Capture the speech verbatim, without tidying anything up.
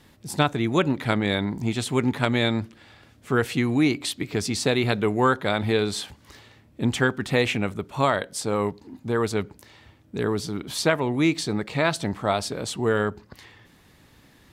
It's not that he wouldn't come in, he just wouldn't come in for a few weeks because he said he had to work on his interpretation of the part. So there was a there was a, several weeks in the casting process where